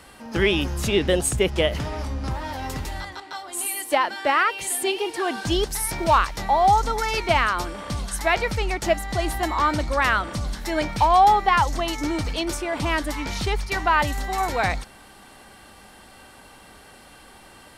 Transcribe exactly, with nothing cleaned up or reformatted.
Three, two, then stick it. Step back, sink into a deep squat, all the way down. Spread your fingertips, place them on the ground. Feeling all that weight move into your hands as you shift your body forward.